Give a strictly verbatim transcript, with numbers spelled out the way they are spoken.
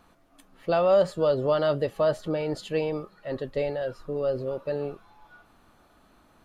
Flowers was one of the first mainstream entertainers who was openly gay.